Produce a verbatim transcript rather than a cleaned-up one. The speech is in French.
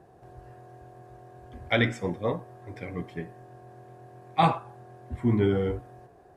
Alexandrin interloqué. — Ah ! vous ne…